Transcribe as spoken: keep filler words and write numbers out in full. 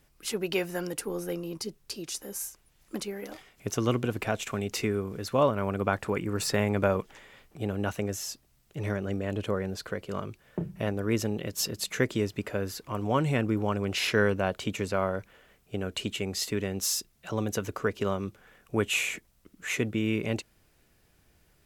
should we give them the tools they need to teach this material? It's a little bit of a catch twenty-two as well. And I want to go back to what you were saying about, you know, nothing is inherently mandatory in this curriculum. And the reason it's it's tricky is because on one hand, we want to ensure that teachers are, you know, teaching students elements of the curriculum which should be anti-